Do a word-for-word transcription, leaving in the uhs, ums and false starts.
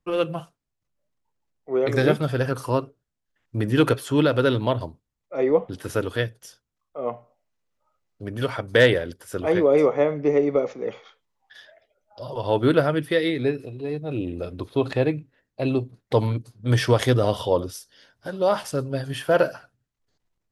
بدل ما ويعمل ايه؟ اكتشفنا في الاخر خالص مديله كبسوله بدل المرهم ايوه. للتسلخات. اه. مديله حبايه ايوه، للتسلخات. ايوه، هيعمل بيها ايه بقى في الاخر؟ آه، هو بيقول له هعمل فيها ايه، ل- لقينا الدكتور خارج. قال له طب مش واخدها خالص. قال له احسن، ما هي مش فارقه.